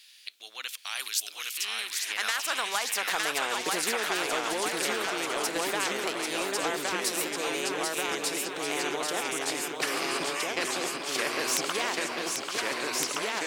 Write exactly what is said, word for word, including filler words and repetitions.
Well, what if I was the well, what if I was the And that's why the lights are coming on, because you are being awoken to the fact that you are participating in animal genocide. Yes. Yes. Yes. Yes.